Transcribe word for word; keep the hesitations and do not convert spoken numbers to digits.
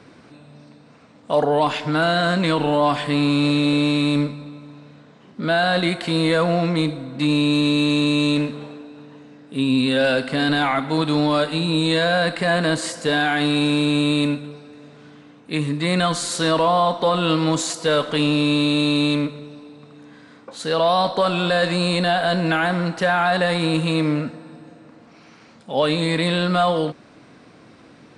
الرحمن الرحيم مالك يوم الدين إياك نعبد وإياك نستعين اهدنا الصراط المستقيم صراط الذين أنعمت عليهم غير المغضوب